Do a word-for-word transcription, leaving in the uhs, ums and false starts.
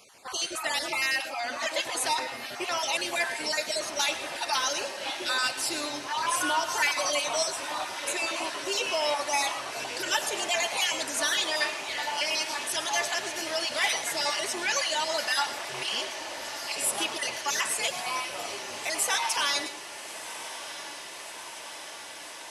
things that I have are different stuff, you know, anywhere from labels like Cavalli uh, to small private labels to people that come up to me that are like, yeah, I'm a designer, and some of their stuff has been really great. So it's really all about me. Just keeping it classic, and sometimes